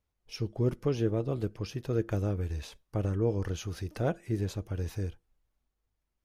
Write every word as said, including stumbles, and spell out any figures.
Su cuerpo es llevado al depósito de cadáveres, para luego resucitar y desaparecer.